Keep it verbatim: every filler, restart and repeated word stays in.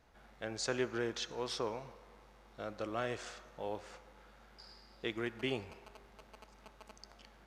and celebrate also uh, the life of a great being.